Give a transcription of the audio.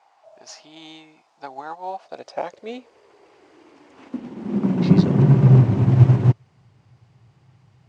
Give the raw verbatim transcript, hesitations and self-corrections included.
Is he the werewolf that attacked me? She's